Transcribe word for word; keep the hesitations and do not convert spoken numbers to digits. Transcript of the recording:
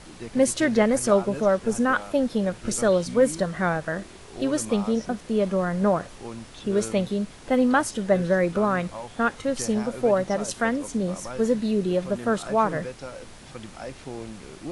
Mister Dennis Oglethorpe was not thinking of Priscilla's wisdom, however. He was thinking of Theodora North. He was thinking that he must have been very blind not to have seen before that his friend's niece was a beauty of the first water.